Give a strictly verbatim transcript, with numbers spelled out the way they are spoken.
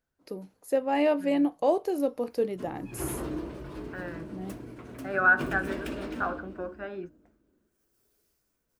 Tu você vai Hum. havendo outras oportunidades. É. Né. É, eu acho que às vezes o que falta um pouco é isso.